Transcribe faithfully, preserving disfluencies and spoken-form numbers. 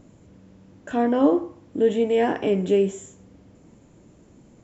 Carnell Lugenia and Jace